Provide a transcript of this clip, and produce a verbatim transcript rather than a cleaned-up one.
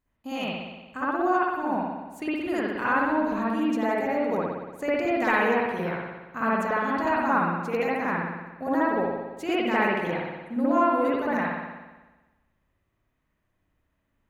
ᱦᱮᱸ, ᱟᱵᱚᱣᱟᱜ ᱦᱚᱸ ᱥᱤᱠᱷᱱᱟᱹᱛ ᱟᱨᱦᱚᱸ ᱵᱷᱟᱹᱜᱤ ᱡᱟᱭᱜᱟ ᱨᱮᱵᱚᱱ ᱥᱮᱴᱮᱨ ᱫᱟᱲᱮᱭᱟᱜ ᱠᱮᱭᱟ ᱟᱨ ᱡᱟᱦᱟᱸᱴᱟᱜ ᱵᱟᱝ ᱪᱮᱫ ᱟᱠᱟᱱ ᱚᱱᱟ ᱵᱚ ᱪᱮᱫ ᱫᱟᱲᱮ ᱠᱮᱭᱟ᱾ ᱱᱚᱣᱟ ᱦᱩᱭᱩᱜ ᱠᱟᱱᱟ